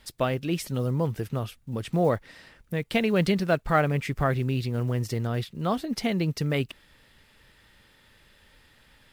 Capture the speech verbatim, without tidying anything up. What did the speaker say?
by at least another month, if not much more. Now, Kenny went into that parliamentary party meeting on Wednesday night not intending to make